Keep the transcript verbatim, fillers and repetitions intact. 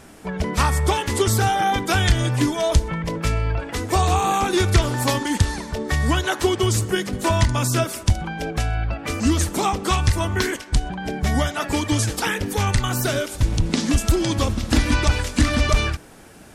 I've come to say thank you oh, for all you've done for me. When I couldn't speak for myself, you spoke up for me. When I couldn't stand for myself, you stood up.